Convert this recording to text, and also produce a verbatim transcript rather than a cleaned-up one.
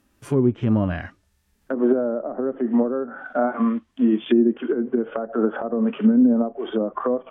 before we came on air? It was a, a horrific murder. Um, you see the, the effect that it's had on the community, and that was across